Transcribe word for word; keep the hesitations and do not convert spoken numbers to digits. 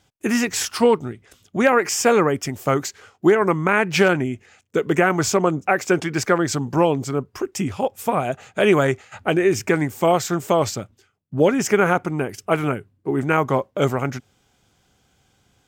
It is extraordinary. We are accelerating, folks. We are on a mad journey that began with someone accidentally discovering some bronze in a pretty hot fire. Anyway, and it is getting faster and faster. What is going to happen next? I don't know. But we've now got over one hundred